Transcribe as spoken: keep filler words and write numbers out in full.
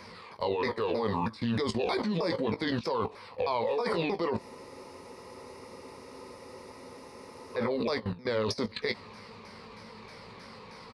uh, like a one routine as well. I do like when things are, uh, like a little bit of, I don't like massive change.